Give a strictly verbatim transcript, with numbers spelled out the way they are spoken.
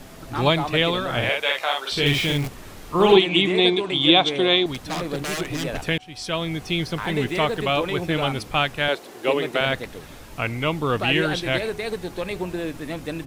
Glenn Taylor, I had that conversation early evening yesterday. We talked about him potentially selling the team, something we've talked about with him on this podcast going back a number of years. Heck,